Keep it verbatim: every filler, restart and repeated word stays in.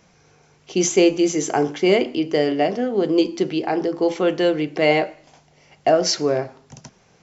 He said this is unclear if the latter would need to be undergo further repair elsewhere.